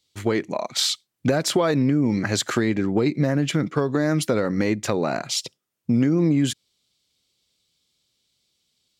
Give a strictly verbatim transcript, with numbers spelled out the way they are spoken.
weight loss. That's why Noom has created weight management programs that are made to last. Noom uses